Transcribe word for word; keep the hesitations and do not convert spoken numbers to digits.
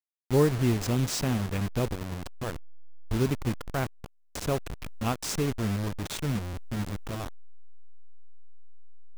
Lord, he is unsound and double in his heart, politically crafty, selfish, not savoring or discerning the things of God.